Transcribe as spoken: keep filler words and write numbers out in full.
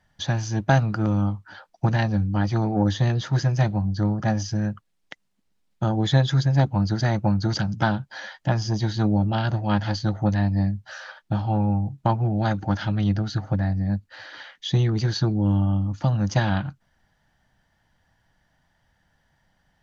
算是半个湖南人吧。就我虽然出生在广州，但是，呃，我虽然出生在广州，在广州长大，但是就是我妈的话，她是湖南人，然后包括我外婆他们也都是湖南人，所以我就是我放了假。